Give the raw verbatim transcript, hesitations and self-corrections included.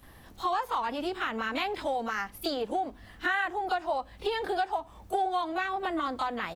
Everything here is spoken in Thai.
เพราะว่าสองอาทิตย์ที่ผ่านมาแม่งโทรมาสี่ทุ่มห้าทุ่มก็โทรเที่ยงคืนก็โทรกูงงมากว่ามันนอนตอนไหน